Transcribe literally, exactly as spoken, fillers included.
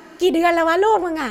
กี่เดือนแล้ววะลูกมึงอ่ะ